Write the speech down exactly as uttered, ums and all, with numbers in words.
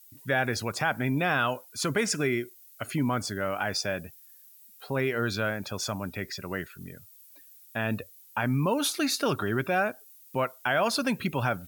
that is what's happening now. So basically, a few months ago, I said, play Urza until someone takes it away from you. And I mostly still agree with that, but I also think people have